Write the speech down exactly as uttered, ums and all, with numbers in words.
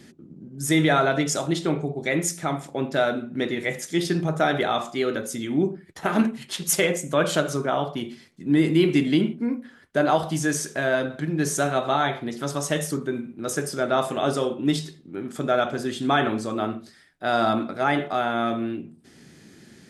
sehen wir allerdings auch nicht nur einen Konkurrenzkampf unter mit den rechtsgerichteten Parteien wie AfD oder C D U. Dann gibt es ja jetzt in Deutschland sogar auch die, neben den Linken, dann auch dieses äh, Bündnis Sarah Wagenknecht. Was, was hältst du denn, was hältst du denn davon? Also nicht von deiner persönlichen Meinung, sondern ähm, rein ähm,